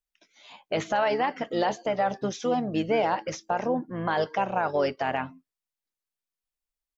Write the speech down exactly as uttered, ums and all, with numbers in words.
Eztabaidak laster hartu zuen bidea esparru malkarragoetara.